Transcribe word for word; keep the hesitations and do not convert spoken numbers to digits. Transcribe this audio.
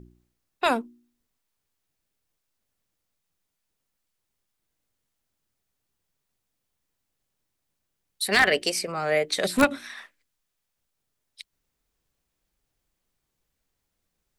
Ah, suena riquísimo, de hecho.